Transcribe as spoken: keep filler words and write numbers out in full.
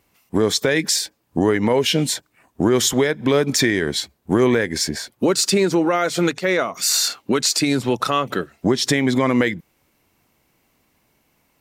Real stakes, real emotions, real sweat, blood, and tears. Real legacies. Which teams will rise from the chaos? Which teams will conquer? Which team is going to make